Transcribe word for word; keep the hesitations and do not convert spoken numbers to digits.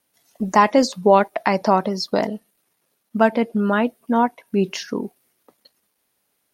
That is what I thought as well, but it might not be true.